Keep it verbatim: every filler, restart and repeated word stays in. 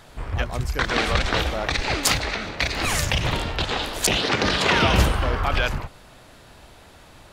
Yep. I'm, I'm just gonna go run it back. I'm dead.